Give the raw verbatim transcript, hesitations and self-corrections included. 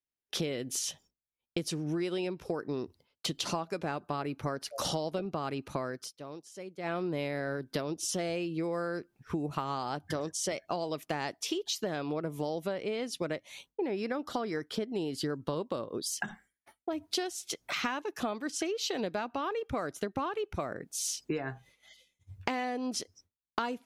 kids, it's really important to talk about body parts, call them body parts. Don't say down there. Don't say your hoo-ha. Don't say all of that. Teach them what a vulva is. What a, you know, you don't call your kidneys your bobos. Like, just have a conversation about body parts. They're body parts. Yeah. And I